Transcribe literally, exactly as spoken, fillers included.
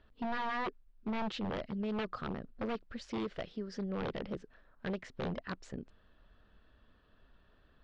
He might mention it and made no comment, but Lake perceived that he was annoyed at his unexplained absence.